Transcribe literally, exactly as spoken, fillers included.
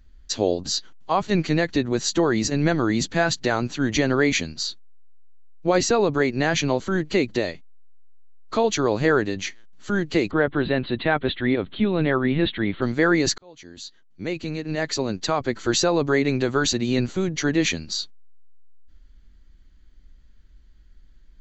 households, often connected with stories and memories passed down through generations. Why celebrate National Fruitcake Day? Cultural heritage. Fruitcake represents a tapestry of culinary history from various cultures, making it an excellent topic for celebrating diversity in food traditions.